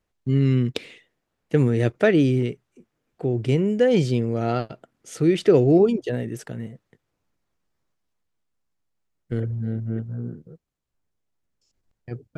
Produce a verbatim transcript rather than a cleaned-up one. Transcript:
うん。でもやっぱり、こう、現代人は、そういう人が多いんじゃないですかね。うんうんうんうん。